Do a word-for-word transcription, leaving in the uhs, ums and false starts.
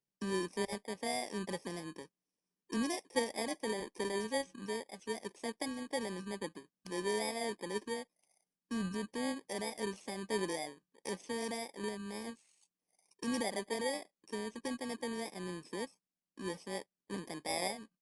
C impresionante. Y mira, se, ahora se le, se le dices, yo hacía exactamente la misma que tú. Yo llegaba al colegio y YouTube era el santo grial. Eso era lo más... Y mira, recuerdo que en ese tiempo no tenía anuncios, y eso me encantaba,